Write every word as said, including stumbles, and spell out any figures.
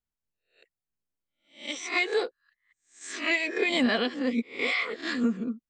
意外と最悪にならない。